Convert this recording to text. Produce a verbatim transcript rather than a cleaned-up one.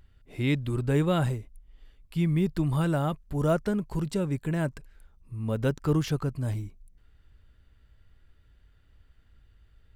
हे दुर्दैव आहे की मी तुम्हाला पुरातन खुर्च्या विकण्यात मदत करू शकत नाही.